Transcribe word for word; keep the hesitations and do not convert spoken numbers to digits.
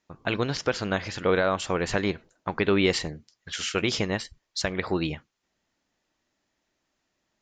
Algunos personajes lograron sobresalir, aunque tuviesen, en sus orígenes, sangre judía.